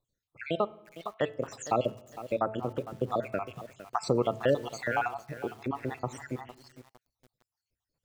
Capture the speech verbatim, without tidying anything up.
Asegúrate de la última generación.